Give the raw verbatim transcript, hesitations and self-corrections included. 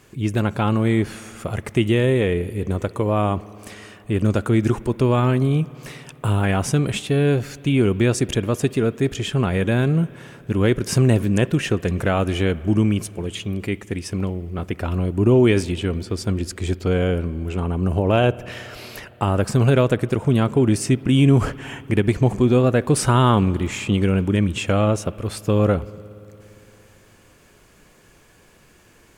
Jízda na kánoji v Arktidě je jedna taková, jedno takový druh putování. A já jsem ještě v té době, asi před dvaceti lety, přišel na jeden, druhý, protože jsem netušil tenkrát, že budu mít společníky, kteří se mnou na ty kánoje budou jezdit. Že? Myslel jsem vždycky, že to je možná na mnoho let. A tak jsem hledal taky trochu nějakou disciplínu, kde bych mohl putovat jako sám, když nikdo nebude mít čas a prostor.